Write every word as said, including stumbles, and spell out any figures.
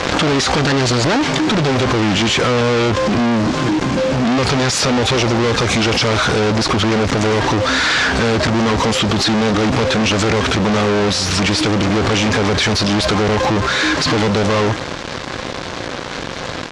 której składania zeznań? Trudno mi to powiedzieć, a natomiast samo to, że w ogóle o takich rzeczach dyskutujemy po wyroku Trybunału Konstytucyjnego i po tym, że wyrok Trybunału z dwudziestego drugiego października dwa tysiące dwudziestego roku spowodował